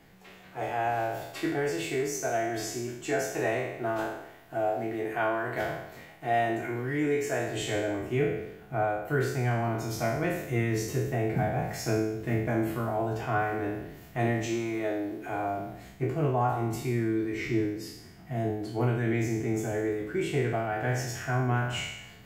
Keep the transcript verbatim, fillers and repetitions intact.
I have two pairs of shoes that I received just today, not uh, maybe an hour ago, and I'm really excited to share them with you. Uh, first thing I wanted to start with is to thank Ibex and thank them for all the time and energy, and um, they put a lot into the shoes. And one of the amazing things that I really appreciate about Ibex is how much